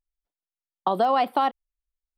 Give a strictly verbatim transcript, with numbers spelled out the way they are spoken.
Although I thought